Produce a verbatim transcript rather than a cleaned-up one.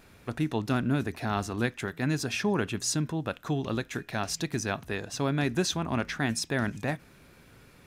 But people don't know the car's electric, and there's a shortage of simple but cool electric car stickers out there, so I made this one on a transparent back.